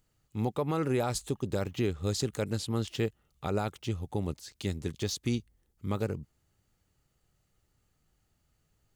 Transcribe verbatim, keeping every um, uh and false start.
مُکمل ریاستُک درجہٕ حٲصِل کرنس منٛز چھےٚ علاقٕچہِ حکوٗمژ کینٛہہ دلچسپی، مگر